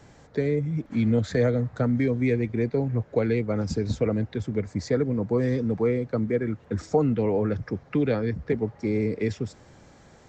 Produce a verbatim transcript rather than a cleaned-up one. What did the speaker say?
y no se hagan cambios vía decreto, los cuales van a ser solamente superficiales, pues no puede, no puede cambiar el, el fondo o la estructura de este, porque eso